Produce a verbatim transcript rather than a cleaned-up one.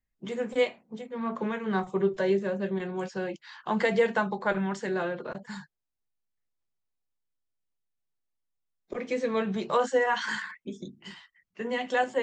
Yo creo que, yo creo que me voy a comer una fruta y ese va a ser mi almuerzo de hoy. Aunque ayer tampoco almorcé, la verdad. Porque se me olvidó, o sea, tenía clase